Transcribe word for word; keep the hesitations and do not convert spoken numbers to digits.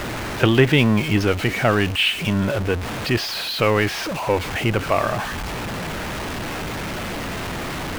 The living is a vicarage in the diocese of Peterborough.